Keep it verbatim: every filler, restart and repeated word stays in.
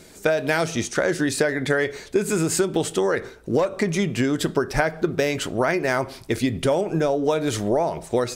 Fed, now she's Treasury Secretary. This is a simple story. What could you do to protect the banks right now if you don't know what is wrong? Of course,